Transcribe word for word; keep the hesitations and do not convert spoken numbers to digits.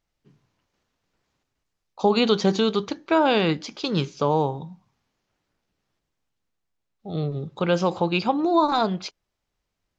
거기도 제주도 특별 치킨이 있어. 어, 그래서 거기 현무암